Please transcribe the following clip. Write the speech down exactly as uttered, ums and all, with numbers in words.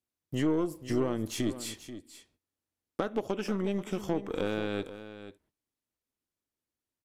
یوز جورانچیچ. بعد با خودشون میگن که خب